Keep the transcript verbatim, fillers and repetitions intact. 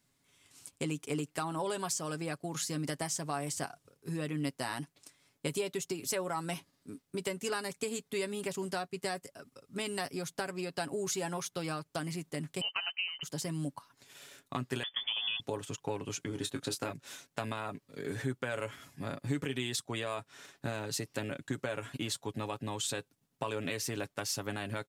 Eli, eli on olemassa olevia kursseja, mitä tässä vaiheessa hyödynnetään. Ja tietysti seuraamme, miten tilanne kehittyy ja minkä suuntaan pitää mennä. Jos tarvitsee jotain uusia nostoja ottaa, niin sitten kehitystä sen mukaan. Antti puolustuskoulutusyhdistyksestä. Tämä hyper, hybridi-isku ja ä, sitten kyberiskut, ne ovat nousseet paljon esille tässä Venäjän